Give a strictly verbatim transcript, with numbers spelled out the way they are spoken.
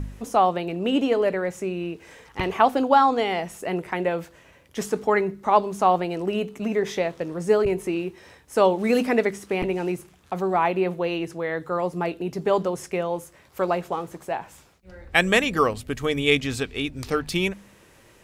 solving and media literacy and health and wellness and kind of just supporting problem solving and lead leadership and resiliency. So really kind of expanding on these a variety of ways where girls might need to build those skills for lifelong success. And many girls between the ages of eight and thirteen